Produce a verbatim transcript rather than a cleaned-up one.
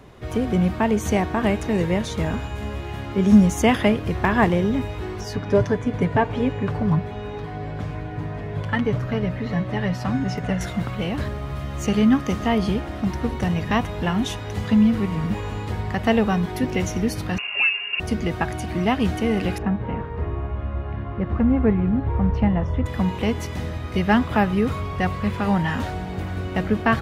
De ne pas laisser apparaître de vergures, des lignes serrées et parallèles sur d'autres types de papier plus communs. Un des traits les plus intéressants de cet exemplaire, c'est les notes détaillées qu'on trouve dans les cartes blanches du premier volume, cataloguant toutes les illustrations et toutes les particularités de l'exemplaire. Le premier volume contient la suite complète des vingt gravures d'après Faronard, la plupart